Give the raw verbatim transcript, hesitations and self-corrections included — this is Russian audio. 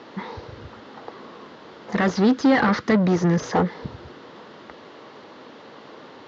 Развитие автобизнеса.